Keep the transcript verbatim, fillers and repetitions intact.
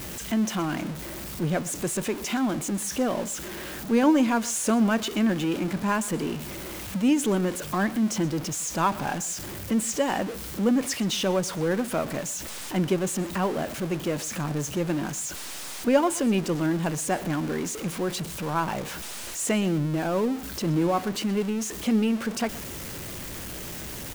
and time. We have specific talents and skills. We only have so much energy and capacity. These limits aren't intended to stop us. Instead, limits can show us where to focus and give us an outlet for the gifts God has given us. We also need to learn how to set boundaries if we're to thrive. Saying no to new opportunities can mean protect